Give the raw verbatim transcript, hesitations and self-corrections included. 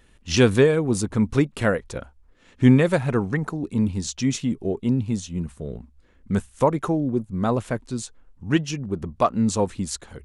Javert was a complete character, who never had a wrinkle in his duty or in his uniform, methodical with malefactors, rigid with the buttons of his coat.